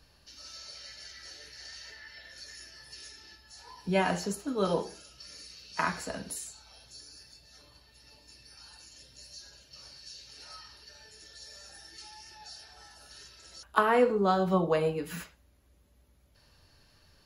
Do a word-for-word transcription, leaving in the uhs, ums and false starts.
Yeah, it's just the little accents. I love a wave.